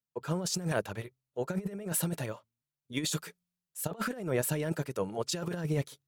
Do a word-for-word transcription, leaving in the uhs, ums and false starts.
を緩和しながら食べる。おかげで目が覚めたよ。夕食、サバフライの野菜あんかけと餅油揚げ焼き。